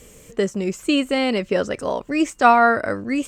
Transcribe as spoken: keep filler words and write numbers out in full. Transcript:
This new season, it feels like a little restart, a reset.